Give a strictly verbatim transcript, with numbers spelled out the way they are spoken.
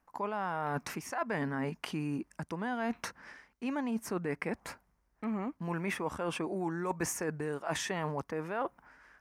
כל התפיסה בעיניי, כי את אומרת, אם אני צודקת, mm-hmm. מול מישהו אחר שהוא לא בסדר, אשם, whatever,